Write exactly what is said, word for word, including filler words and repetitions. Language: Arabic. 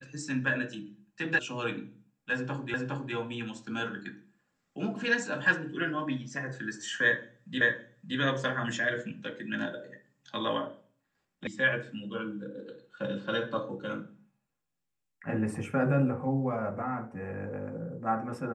تحس ان بقى نتيجه، تبدا شهرين، لازم تاخد لازم تاخد يوميه مستمر كده. وممكن في ناس ابحاث بتقول ان هو بيساعد في الاستشفاء، دي بقى دي بقى بصراحه مش عارف متاكد منها لا يعني، الله اعلم. بيساعد في موضوع الخلايا الطاقه والكلام ده. الاستشفاء ده اللي هو بعد بعد مثلا